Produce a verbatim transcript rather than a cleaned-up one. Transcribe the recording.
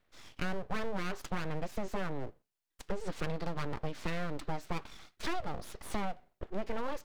And one last one, and this is um this is a funny little one that we found, was that tables. So we can always